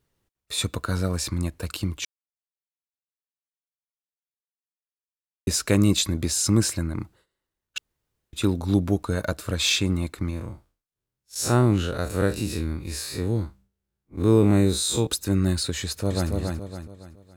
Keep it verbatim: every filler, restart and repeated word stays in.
Все показалось мне таким ч... бесконечно бессмысленным, что ощутил глубокое отвращение к миру. Самым же отвратительным из всего было мое собственное существование.